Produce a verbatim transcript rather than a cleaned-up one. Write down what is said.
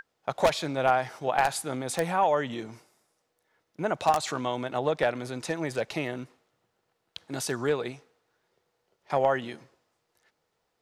a question that I will ask them is, hey, how are you? And then I pause for a moment and I look at them as intently as I can. And I say, really? How are you?